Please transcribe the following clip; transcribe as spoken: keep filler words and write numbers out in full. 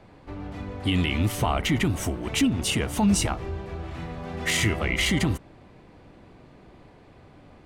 引领法治政府正确方向。市委市政府。